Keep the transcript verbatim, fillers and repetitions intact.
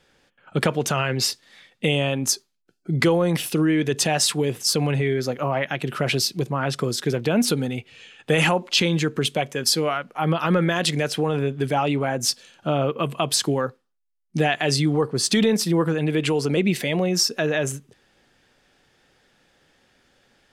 a couple times, and going through the test with someone who's like, oh, I, I could crush this with my eyes closed because I've done so many, they help change your perspective. So I, I'm, I'm imagining that's one of the, the value adds uh, of UpScore, that as you work with students and you work with individuals and maybe families as, as